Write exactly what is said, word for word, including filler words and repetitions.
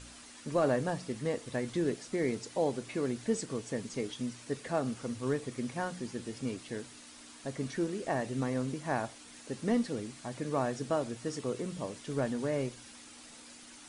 And while I must admit that I do experience all the purely physical sensations that come from horrific encounters of this nature, I can truly add in my own behalf that mentally I can rise above the physical impulse to run away.